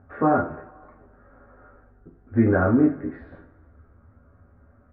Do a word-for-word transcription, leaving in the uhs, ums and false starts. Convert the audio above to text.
φαν, δυναμίτης,